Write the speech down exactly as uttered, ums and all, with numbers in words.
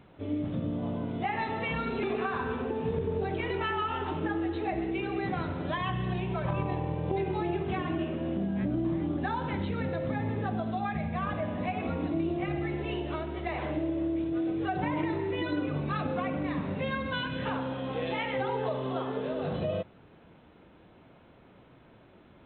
Let him fill you up. Forget about all the stuff that you had to deal with on last week or even before you got here. Know that you're in the presence of the Lord and God is able to meet every need on today. So let him fill you up right now. Fill my cup. Let it overflow.